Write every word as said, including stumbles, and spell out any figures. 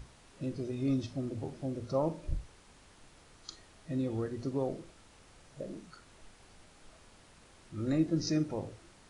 into the hinge from the from the top, and you're ready to go. Neat and simple.